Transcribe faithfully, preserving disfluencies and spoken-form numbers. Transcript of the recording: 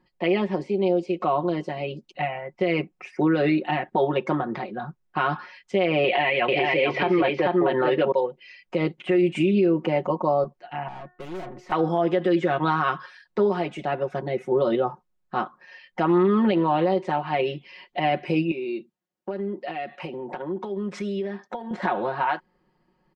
第一，頭先你好似講嘅就係誒，即係婦女誒暴力嘅問題啦，嚇，即係誒，尤其是親密親密女嘅暴力嘅最主要嘅嗰個誒俾人受害嘅對象啦嚇，都係絕大部分係婦女咯嚇。咁另外咧就係誒，譬如均誒平等工資啦、工酬啊嚇。